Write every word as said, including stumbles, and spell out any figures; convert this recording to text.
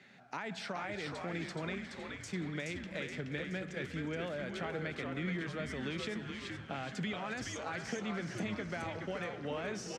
I tried in twenty twenty to make a commitment, if you will, uh, try to make a New Year's resolution. Uh, to be honest, I couldn't even think about what it was.